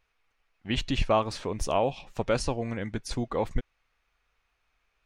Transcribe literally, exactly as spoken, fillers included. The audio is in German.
Wichtig war es für uns auch, Verbesserungen in Bezug auf